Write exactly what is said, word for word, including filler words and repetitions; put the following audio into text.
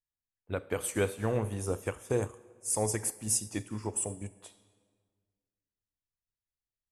La persuasion vise à faire faire, sans expliciter toujours son but.